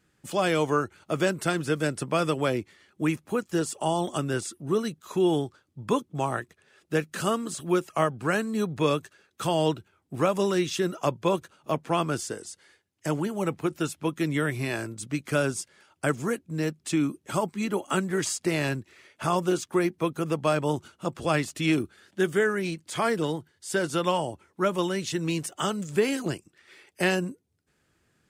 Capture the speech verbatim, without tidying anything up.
fly over, event times events. And by the way, we've put this all on this really cool bookmark that comes with our brand new book called Revelation, a Book of Promises. And we want to put this book in your hands because I've written it to help you to understand how this great book of the Bible applies to you. The very title says it all. Revelation means unveiling. And